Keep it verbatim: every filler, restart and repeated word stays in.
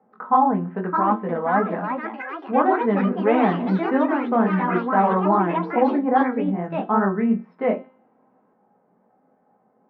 calling for the prophet Elijah. One of them ran and filled a sponge with sour wine, holding it up to him on a reed stick.